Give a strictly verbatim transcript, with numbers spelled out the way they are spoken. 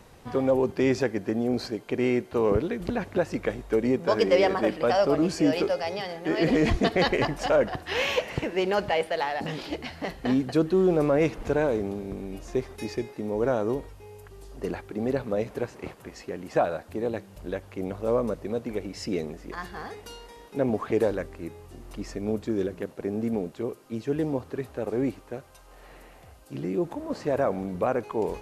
Una botella que tenía un secreto, las clásicas historietas. Vos que te habías más reflejado con Isidorito Cañones, ¿no? Exacto. Denota esa la... Y yo tuve una maestra en sexto y séptimo grado, de las primeras maestras especializadas, que era la, la que nos daba matemáticas y ciencias. Ajá. Una mujer a la que quise mucho y de la que aprendí mucho, y yo le mostré esta revista y le digo, ¿cómo se hará un barco